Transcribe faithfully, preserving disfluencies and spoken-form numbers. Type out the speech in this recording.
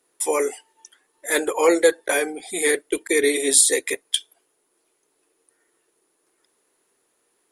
fall, and all that time he had to carry his jacket.